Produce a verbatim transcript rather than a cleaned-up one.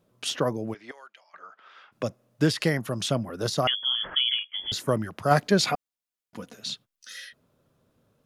struggle with your daughter, but this came from somewhere. This is from your practice. How with this?